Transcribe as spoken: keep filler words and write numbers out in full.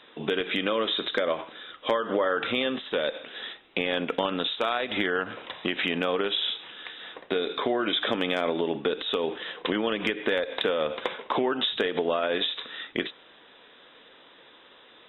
But if you notice, it's got a hardwired handset, and on the side here, if you notice, the cord is coming out a little bit, so we want to get that uh, cord stabilized. It's